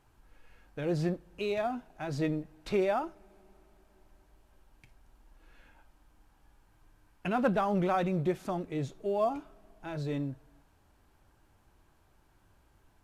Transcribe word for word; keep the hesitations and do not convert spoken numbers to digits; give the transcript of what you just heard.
There is an ear as in tear. Another down-gliding diphthong is or as in